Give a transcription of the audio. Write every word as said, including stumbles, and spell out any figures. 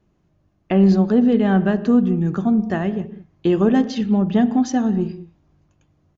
Elles ont révélé un bateau d'une grande taille et relativement bien conservé.